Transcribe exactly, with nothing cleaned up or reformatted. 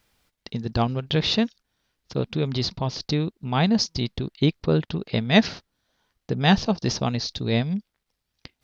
in the downward direction. So two m g is positive minus T two equal to mf. The mass of this one is two m.